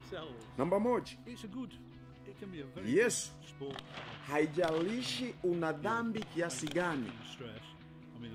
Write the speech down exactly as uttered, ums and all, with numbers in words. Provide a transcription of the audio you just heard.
Namba moja. Yesu, haijalishi una dhambi kiasi gani,